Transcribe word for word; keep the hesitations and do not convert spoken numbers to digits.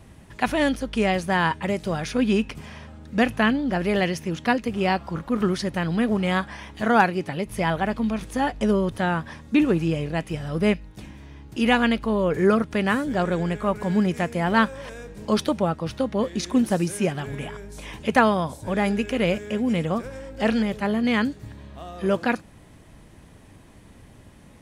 Kafe Antzokia ez da aretoa soilik, bertan Gabriel Aresti euskaltegia, Kurkur luzetan umegunea, Erro argitaletzea, Algara konpartza edo eta Bilbo Hiria irratia daude. Iraganeko lorpena gaur eguneko komunitatea da, oztopoak oztopo hizkuntza bizia da gurea. Eta oraindik ere egunero erne eta lanean lokart